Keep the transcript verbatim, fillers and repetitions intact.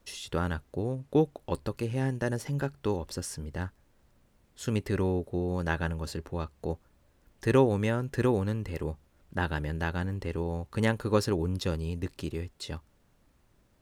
주지도 않았고 꼭 어떻게 해야 한다는 생각도 없었습니다. 숨이 들어오고 나가는 것을 보았고 들어오면 들어오는 대로 나가면 나가는 대로 그냥 그것을 온전히 느끼려 했죠.